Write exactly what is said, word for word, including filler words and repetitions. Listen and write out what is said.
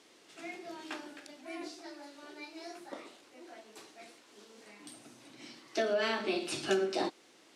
We're going over the Grinch to live on a hillside. We're going to first eat grass. The rabbits poked up.